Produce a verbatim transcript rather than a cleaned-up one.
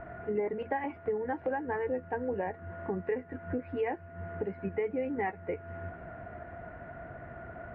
La ermita es de una sola nave rectangular, con tres crujías, presbiterio y nártex.